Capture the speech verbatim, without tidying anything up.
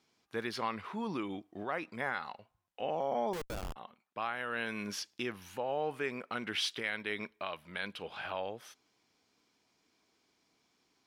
that is on Hulu right now, all about Byron's evolving understanding of mental health.